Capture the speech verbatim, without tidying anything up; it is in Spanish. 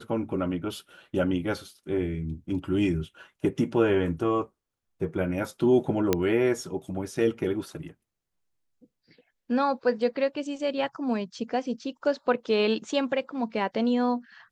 con, con amigos y amigas eh, incluidos. ¿Qué tipo de evento te planeas tú? ¿Cómo lo ves? ¿O cómo es él? ¿Qué le gustaría? No, pues yo creo que sí sería como de chicas y chicos, porque él siempre como que ha tenido